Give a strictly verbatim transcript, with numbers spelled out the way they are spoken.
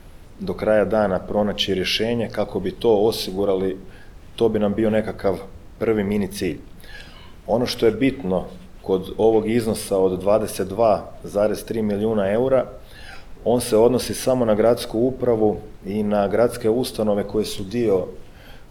do kraja dana pronaći rješenje kako bi to osigurali, to bi nam bio nekakav prvi mini cilj. Ono što je bitno kod ovog iznosa od dvadeset dva zarez tri milijuna eura, on se odnosi samo na gradsku upravu i na gradske ustanove koje su dio